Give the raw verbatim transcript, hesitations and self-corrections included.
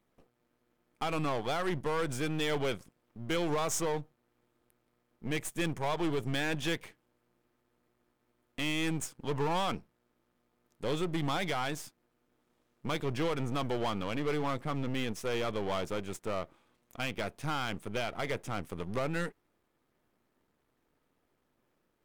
I don't know, Larry Bird's in there with Bill Russell, mixed in probably with Magic and LeBron. Those would be my guys. Michael Jordan's number one, though. Anybody want to come to me and say otherwise? I just, uh, I ain't got time for that. I got time for the runner